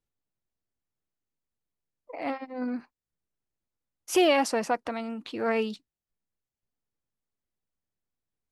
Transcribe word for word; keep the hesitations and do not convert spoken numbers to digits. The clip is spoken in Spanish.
Eh, sí, eso exactamente, Q A.